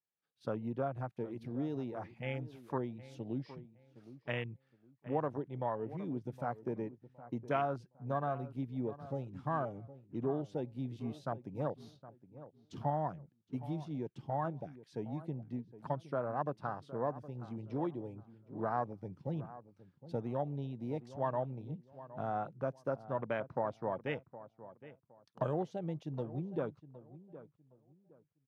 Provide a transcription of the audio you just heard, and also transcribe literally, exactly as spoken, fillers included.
So you don't have to, it's really a hands-free solution. And what I've written in my review is the fact that it it does not only give you a clean home, it also gives you something else, time. It gives you your time back, so you can do concentrate on other tasks or other things you enjoy doing rather than cleaning. So the Omni, the X one Omni, uh, that's that's not a bad price right there. I also mentioned the window.